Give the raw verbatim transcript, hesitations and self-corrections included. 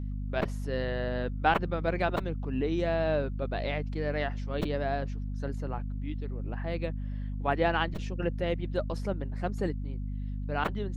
بس آه، بعد ما برجع بقى من الكلية ببقى قاعد كده رايح شوية بقى اشوف مسلسل على الكمبيوتر ولا حاجة. وبعدين انا عندي الشغل بتاعي بيبدأ اصلا من خمسة لاتنين، فانا عندي من